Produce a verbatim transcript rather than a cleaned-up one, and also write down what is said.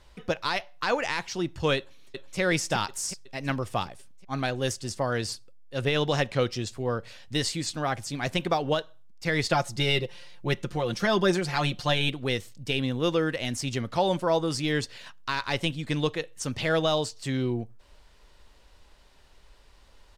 but I, I would actually put Terry Stotts at number five on my list as far as available head coaches for this Houston Rockets team. I think about what Terry Stotts did with the Portland Trailblazers, how he played with Damian Lillard and C J McCollum for all those years. I, I think you can look at some parallels to